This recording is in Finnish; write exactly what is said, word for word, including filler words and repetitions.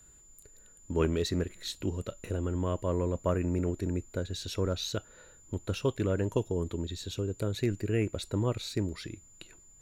Voimme esimerkiksi tuhota elämän maapallolla parin minuutin mittaisessa sodassa, mutta sotilaiden kokoontumisissa soitetaan silti reipasta marssimusiikkia.